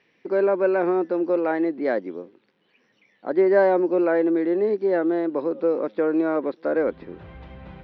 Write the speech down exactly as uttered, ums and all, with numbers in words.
कहला बेला हाँ तुमको लाइन दिया जीवो आज जाए हमको लाइन मिलनी कि आम बहुत अचरणीय अवस्था अच्छू।